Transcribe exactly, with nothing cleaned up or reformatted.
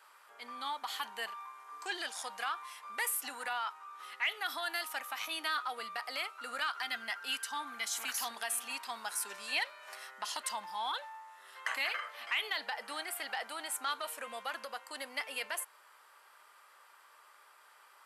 إنه بحضر كل الخضرة بس الوراق. عنا هون الفرفحينة أو البقلة، الوراق أنا منقيتهم منشفيتهم غسليتهم مغسولين بحطهم هون. اوكي. عنا البقدونس، البقدونس ما بفرمه برضه، بكون منقية بس